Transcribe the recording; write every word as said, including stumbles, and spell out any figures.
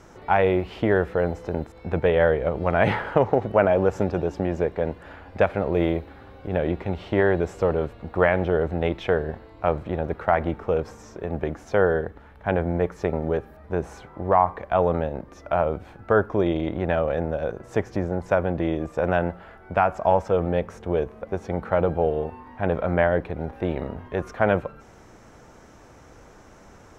I hear, for instance, the Bay Area when I, when I listen to this music, and definitely, you know, you can hear this sort of grandeur of nature of, you know, the craggy cliffs in Big Sur kind of mixing with this rock element of Berkeley, you know, in the sixties and seventies, and then that's also mixed with this incredible kind of American theme. It's kind of